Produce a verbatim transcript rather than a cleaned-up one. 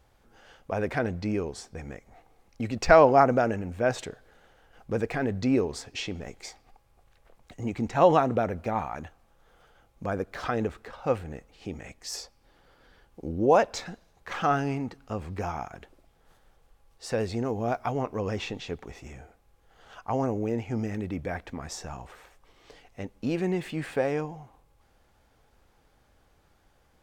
by the kind of deals they make. You can tell a lot about an investor by the kind of deals she makes. And you can tell a lot about a God by the kind of covenant he makes. What kind of God says, you know what, I want relationship with you. I want to win humanity back to myself. And even if you fail,